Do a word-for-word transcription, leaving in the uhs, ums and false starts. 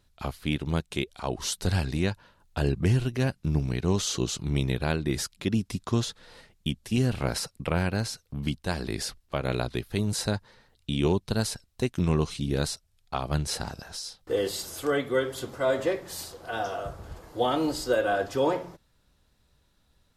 afirma que Australia alberga numerosos minerales críticos y tierras raras vitales para la defensa y otras tecnologías avanzadas. There's three groups of projects, uh, ones that are joint.